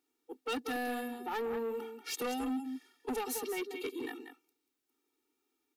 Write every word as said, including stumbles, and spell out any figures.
Böden, Wände, Strom und Wasserleitungen rein.